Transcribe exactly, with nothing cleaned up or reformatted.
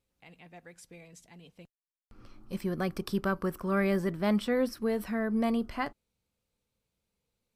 I've ever experienced anything. If you would like to keep up with Gloria's adventures with her many pets,